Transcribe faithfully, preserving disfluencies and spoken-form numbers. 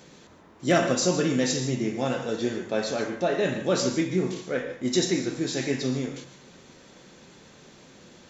Yeah, but somebody messaged me, they want an urgent reply, so I replied them. What's the big deal, right? It just takes a few seconds only.